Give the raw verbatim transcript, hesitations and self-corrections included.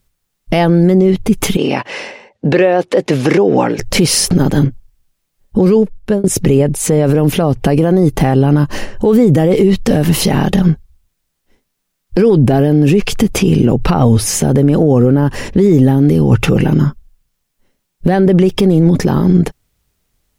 En minut i tre bröt ett vrål tystnaden, och ropen spred sig över de flata granithällarna och vidare ut över fjärden. Roddaren ryckte till och pausade med årorna vilande i årtullarna. Vände blicken in mot land.